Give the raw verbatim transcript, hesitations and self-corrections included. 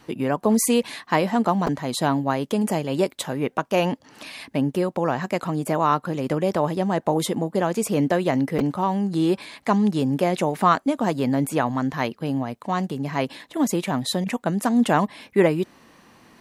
娛樂公司喺香港問題上為經濟利益取悅北京。名叫布萊克嘅抗議者話，佢嚟到呢度係因為暴雪冇幾耐之前對人權抗議禁言嘅做法，呢個係言論自由問題。佢認為關鍵嘅係中國市場迅速咁增長，越嚟越